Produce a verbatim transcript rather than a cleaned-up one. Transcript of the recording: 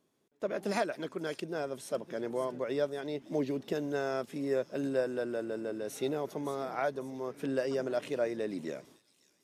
طبيعة الحال احنا كنا اكدنا هذا في السابق، يعني ابو عياض يعني موجود كان في سيناء ثم عاد في الايام الاخيره الى ليبيا.